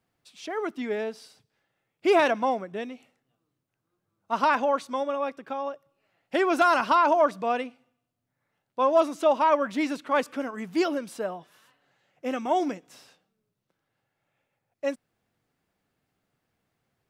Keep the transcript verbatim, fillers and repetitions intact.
share with you is, he had a moment, didn't he? A high horse moment, I like to call it. He was on a high horse, buddy. But it wasn't so high where Jesus Christ couldn't reveal himself in a moment. And